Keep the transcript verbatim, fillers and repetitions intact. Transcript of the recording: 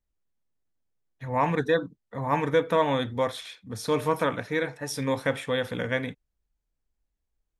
هو عمرو دياب هو عمرو دياب طبعا ما بيكبرش، بس هو الفترة الأخيرة تحس إن هو خاب شوية في الأغاني.